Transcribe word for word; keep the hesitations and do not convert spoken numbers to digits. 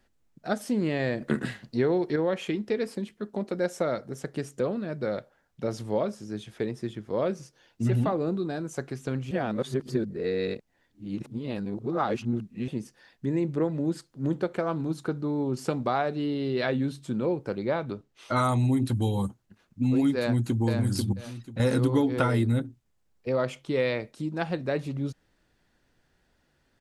Assim, é, eu, eu achei interessante por conta dessa, dessa questão, né, da, das vozes, das diferenças de vozes, você Uhum. falando, né, nessa questão de, ah, nós temos é, e é, no Goulash, no Jeans, me lembrou mus- muito aquela música do Somebody I Used to Know, tá ligado? Ah, muito boa. Pois Muito, é, muito boa é, mesmo. É, é do eu, Goltai, eu, né? eu acho que é, que na realidade ele usa